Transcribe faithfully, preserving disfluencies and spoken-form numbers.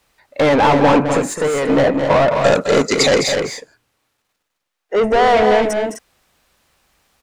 And I want to stay in that part of education. Is there a mentor?